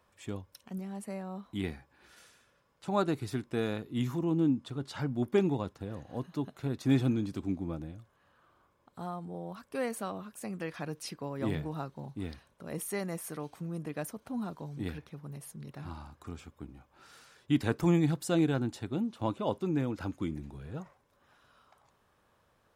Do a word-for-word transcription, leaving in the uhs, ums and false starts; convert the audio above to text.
쉬어. 안녕하세요. 예. 청와대 계실 때 이후로는 제가 잘 못 뵌 것 같아요. 어떻게 지내셨는지도 궁금하네요. 아, 뭐 학교에서 학생들 가르치고 연구하고 예. 예. 또 에스엔에스로 국민들과 소통하고 뭐 예. 그렇게 보냈습니다. 아, 그러셨군요. 이 대통령의 협상이라는 책은 정확히 어떤 내용을 담고 있는 거예요?